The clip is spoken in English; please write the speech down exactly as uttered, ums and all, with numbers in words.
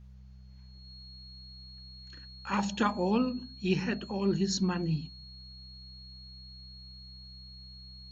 After all, he had all his money.